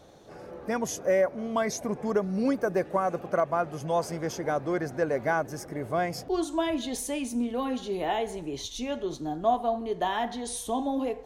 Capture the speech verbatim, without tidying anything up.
Temos é, uma estrutura muito adequada para o trabalho dos nossos investigadores, delegados, escrivães. Os mais de seis milhões de reais investidos na nova unidade somam recursos